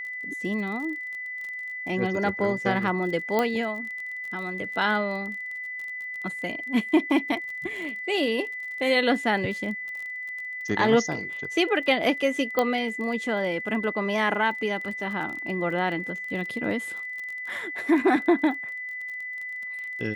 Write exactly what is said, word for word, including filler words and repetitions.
Sí, ¿no? En Eso te alguna puedo usar preguntando. jamón de pollo, jamón de pavo, no sé. Sí, serían los sándwiches. Serían Algo los que... sándwiches. Sí, porque es que si comes mucho de, por ejemplo, comida rápida, pues te vas a engordar, entonces yo no quiero eso. Eh,